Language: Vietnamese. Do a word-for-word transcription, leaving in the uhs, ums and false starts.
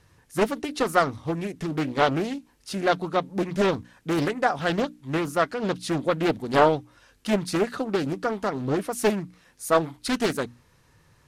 Giới phân tích cho rằng hội nghị thượng đỉnh Nga-Mỹ chỉ là cuộc gặp bình thường để lãnh đạo hai nước nêu ra các lập trường quan điểm của nhau, kiềm chế không để những căng thẳng mới phát sinh, song chưa thể giải